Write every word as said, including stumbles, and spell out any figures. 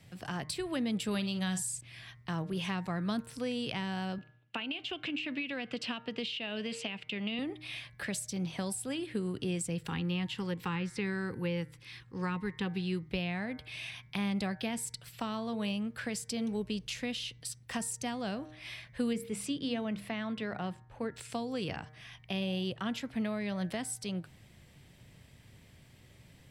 Uh, two women joining us. Uh, we have our monthly uh, financial contributor at the top of the show this afternoon, Kristen Hillsley, who is a financial advisor with Robert W. Baird. And our guest following Kristen will be Trish Costello, who is the C E O and founder of Portfolia, a entrepreneurial investing